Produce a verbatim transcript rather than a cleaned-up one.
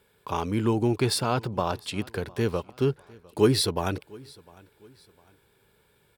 مقامی لوگوں کے ساتھ بات چیت کرتے وقت کوئی زبان